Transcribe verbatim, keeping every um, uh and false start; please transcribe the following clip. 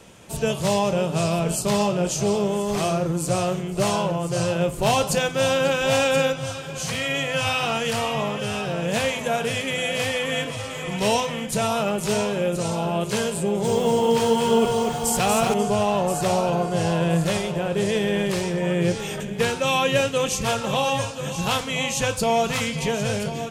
افتخار هر سالشون فرزندان فاطمه شیعیان حیدریم منتظران ظهور سربازان حیدریم. دلای دشمن ها همیشه تاریکه